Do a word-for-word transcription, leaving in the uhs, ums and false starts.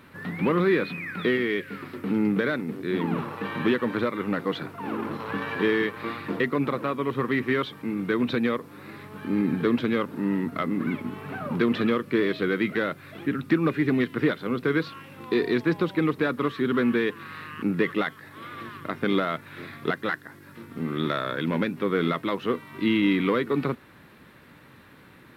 Buenos días. Eh, verán, eh, voy a confesarles una cosa. Eh, he contratado los servicios de un señor... de un señor de un señor que se dedica, tiene un oficio muy especial, ¿saben ustedes? Es de estos que en los teatros sirven de de clac, hacen la, la claca, la, el momento del aplauso, y lo he contratado.